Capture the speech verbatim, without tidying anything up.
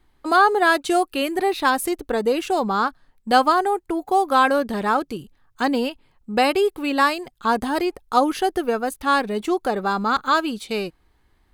તમામ રાજ્યો કેન્દ્રશાસિત પ્રદેશોમાં દવાનો ટૂંકો ગાળો ધરાવતી અને બેડિક્વિલાઇન આધારિત ઔષધ વ્યવસ્થા રજૂ કરવામાં આવી છે.